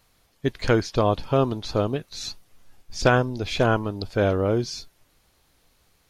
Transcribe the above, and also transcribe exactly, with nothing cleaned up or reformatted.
It co-starred Herman's Hermits, Sam the Sham and the Pharaohs.